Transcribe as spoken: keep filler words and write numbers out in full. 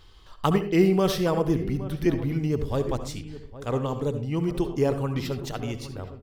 আমি এই মাসে আমাদের বিদ্যুতের বিল নিয়ে ভয় পাচ্ছি কারণ আমরা নিয়মিত এয়ার কন্ডিশন চালিয়েছিলাম।